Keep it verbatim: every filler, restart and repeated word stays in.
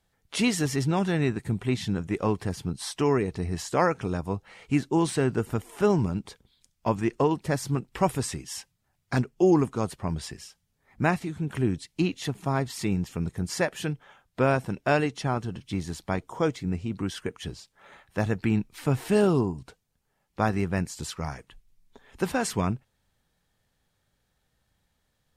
Jesus is not only the completion of the Old Testament story at a historical level, he's also the fulfillment of the Old Testament prophecies and all of God's promises. Matthew concludes each of five scenes from the conception, birth, and early childhood of Jesus by quoting the Hebrew scriptures that have been fulfilled by the events described. The first one